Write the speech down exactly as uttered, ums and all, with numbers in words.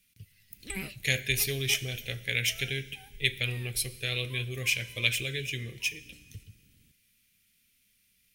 A kertész jól ismerte a kereskedőt, éppen annak szokta eladni az uraság felesleges gyümölcsét.